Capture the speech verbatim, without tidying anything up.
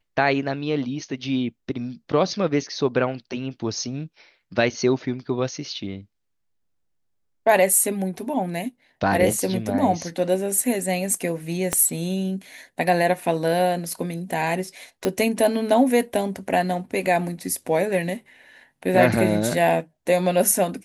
Tá aí na minha lista de prim- próxima vez que sobrar um tempo assim, vai ser o filme que eu vou assistir. Parece ser muito bom, né? Parece ser Parece muito bom, por demais. todas as resenhas que eu vi, assim, da galera falando, os comentários. Tô tentando não ver tanto pra não pegar muito spoiler, né? Apesar de que a gente Aham. já tem uma noção do